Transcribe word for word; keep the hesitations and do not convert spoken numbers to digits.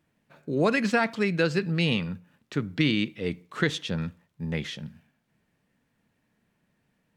What exactly does it mean to be a Christian nation?